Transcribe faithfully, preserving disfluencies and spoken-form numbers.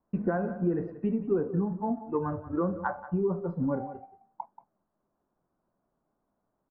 y el espíritu de triunfo lo mantuvieron activo hasta su muerte.